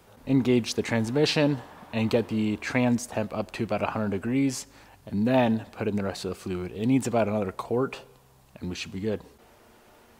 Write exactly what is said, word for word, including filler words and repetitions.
engage the transmission and get the trans temp up to about one hundred degrees, and then put in the rest of the fluid. It needs about another quart, and we should be good.